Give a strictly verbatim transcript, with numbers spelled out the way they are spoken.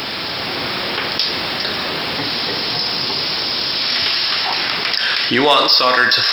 You want solder to